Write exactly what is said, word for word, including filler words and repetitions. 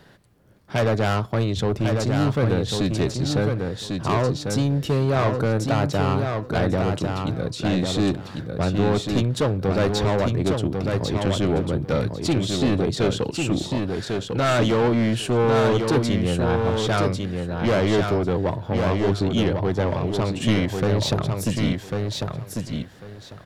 嗨，大家欢迎收听今日份的世界之声。好，今天要跟大家来聊的主题呢，其实是蛮多听众都在敲碗的一个主题，也就是我们的近视雷射手术。那由于说这几年来，好像越来越多的网红啊，或是艺人会在网络上去分享自己分享自己。